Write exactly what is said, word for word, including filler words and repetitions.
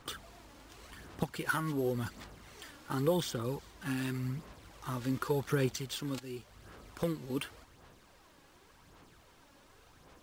pocket hand warmer, and also um, I've incorporated some of the punk wood